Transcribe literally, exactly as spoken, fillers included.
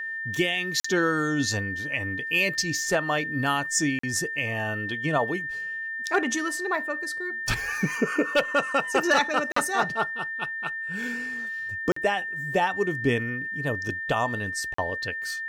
gangsters and and anti-Semite Nazis, and you know we. Oh, did you listen to my focus group? That's exactly what they said. But that that would have been, you know, the dominance politics.